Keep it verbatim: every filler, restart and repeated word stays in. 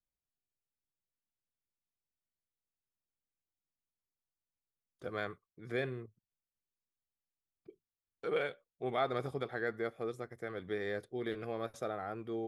تمام then. تمام، وبعد ما تاخد الحاجات دي حضرتك هتعمل بيها ايه؟ هتقول ان هو مثلا عنده